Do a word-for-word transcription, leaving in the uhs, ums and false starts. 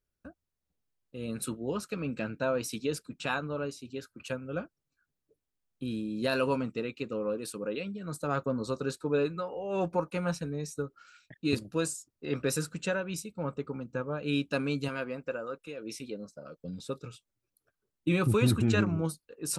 en su voz que me encantaba y seguía escuchándola y seguía escuchándola. Y ya luego me enteré que Dolores O'Brien ya no estaba con nosotros. Es como de, no, ¿por qué me hacen esto? Y después empecé a escuchar a Bici, como te comentaba, y también ya me había enterado que a Bici ya no estaba con nosotros. Y me fui a escuchar mus-